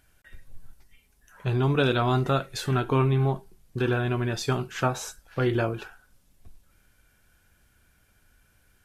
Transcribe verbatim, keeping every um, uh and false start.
El nombre de la banda es un acrónimo de la denominación Jazz Bailable.